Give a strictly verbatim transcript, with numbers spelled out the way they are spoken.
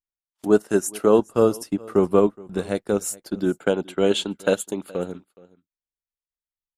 With his troll post, he provoked the hackers to do penetration testing for him.